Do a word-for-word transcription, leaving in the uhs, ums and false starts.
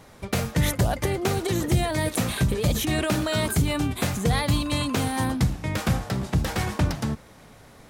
Что ты будешь делать вечером этим? Зови меня.